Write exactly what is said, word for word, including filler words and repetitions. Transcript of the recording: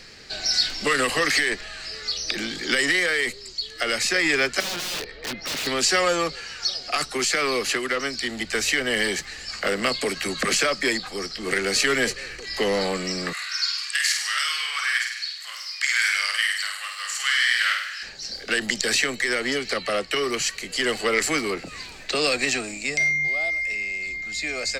Bueno, Jorge, la idea es a las seis de la tarde, el próximo sábado. Has cruzado seguramente invitaciones, además por tu prosapia y por tus relaciones con exjugadores, con pibes de la barriga que están jugando afuera. La invitación queda abierta para todos los que quieran jugar al fútbol. Todos aquellos que quieran jugar, eh, inclusive va a ser